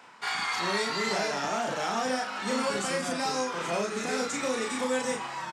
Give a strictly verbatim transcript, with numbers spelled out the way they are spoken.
Muy bien. Ahora, y por favor, están los chicos del equipo verde.